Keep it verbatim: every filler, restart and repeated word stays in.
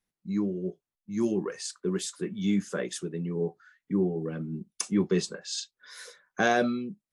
your your risk, the risk that you face within your your um, your business. Um,